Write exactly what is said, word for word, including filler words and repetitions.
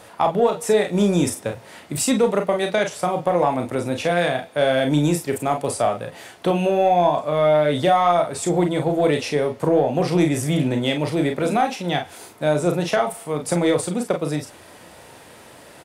або це міністр. І всі добре пам'ятають, що саме парламент призначає е, міністрів на посади. Тому е, я сьогодні, говорячи про можливі звільнення і можливі призначення, е, зазначав, це моя особиста позиція,